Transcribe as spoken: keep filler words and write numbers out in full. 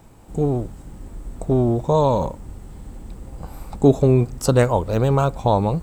กูกูก็กูคงแสดงออกได้ไม่มากพอมั้ง